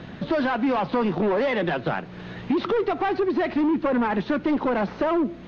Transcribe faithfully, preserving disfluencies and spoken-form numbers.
O senhor já viu açougue com orelha, Belzar? Escuta, faz o que me informar. O senhor tem coração?